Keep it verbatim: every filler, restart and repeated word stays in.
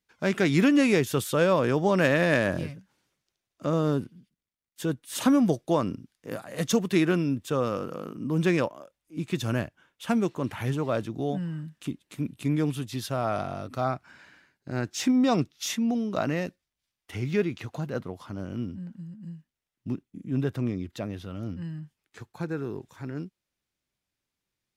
그러니까 이런 얘기가 있었어요. 요번에 예. 어, 저 사면복권 애초부터 이런 저 논쟁이 있기 전에 사면복권 다 해줘가지고 음. 기, 김, 김경수 지사가 어, 친명 친문 간의 대결이 격화되도록 하는 음, 음, 음. 무, 윤 대통령 입장에서는 음. 격화되도록 하는